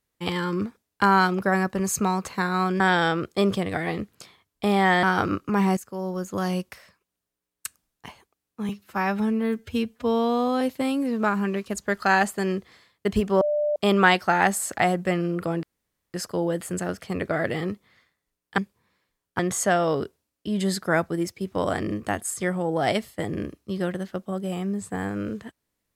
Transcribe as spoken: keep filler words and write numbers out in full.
am um, growing up in a small town um, in kindergarten. And um, my high school was like like five hundred people, I think. There's about one hundred kids per class. And the people in my class I had been going to school with since I was kindergarten. Um, and so you just grow up with these people, and that's your whole life. And you go to the football games, and